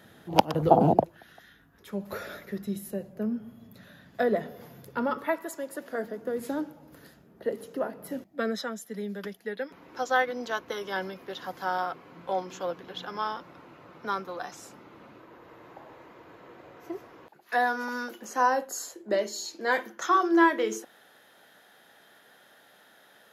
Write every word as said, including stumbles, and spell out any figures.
Bu arada onu çok kötü hissettim. Öyle. Ama practice makes it perfect. O yüzden pratik vakti. Bana şans dileyin bebeklerim. Pazar günü caddeye gelmek bir hata olmuş olabilir ama nonetheless. um, saat beş. Ner tam neredeyse.